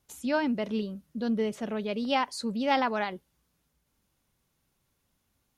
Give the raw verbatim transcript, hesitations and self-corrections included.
Nació en Berlín, donde desarrollaría su vida laboral.